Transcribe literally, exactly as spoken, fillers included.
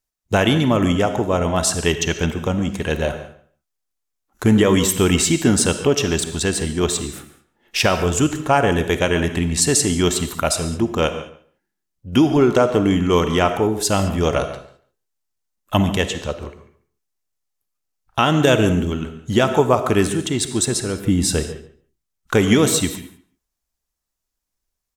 Dar inima lui Iacov a rămas rece pentru că nu-i credea. Când i-au istorisit însă tot ce le spusese Iosif și a văzut carele pe care le trimisese Iosif ca să-l ducă, duhul tatălui lor, Iacov, s-a înviorat. Am încheiat citatul. An de-a rândul, Iacov a crezut ce-i spuseseră fiii săi, că Iosif